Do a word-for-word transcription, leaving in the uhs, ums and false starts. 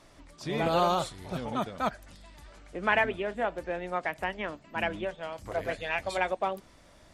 Sí, ah. sí qué bonito. Es maravilloso, Pepe Domingo Castaño. Maravilloso. Pues, profesional como la copa